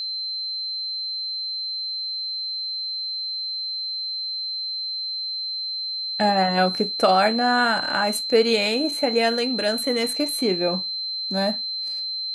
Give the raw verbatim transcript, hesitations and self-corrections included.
É, o que torna a experiência ali a lembrança inesquecível, né?